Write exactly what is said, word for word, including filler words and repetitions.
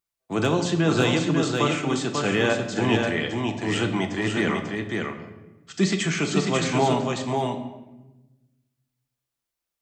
выдавал себя за якобы спасшегося царя Дмитрия, Дмитрия, уже Дмитрия Первого. В тысяча шестьсот восьмом